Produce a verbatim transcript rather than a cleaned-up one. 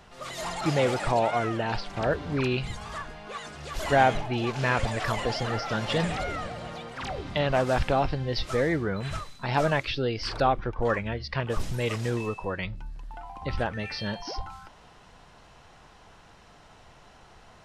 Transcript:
you may recall our last part, we grabbed the map and the compass in this dungeon, and I left off in this very room. I haven't actually stopped recording, I just kind of made a new recording, if that makes sense.